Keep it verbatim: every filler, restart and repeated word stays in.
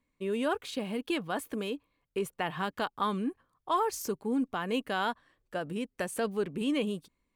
New York شہر کے وسط میں اس طرح کا امن اور سکون پانے کا کبھی تصور بھی نہیں کیا۔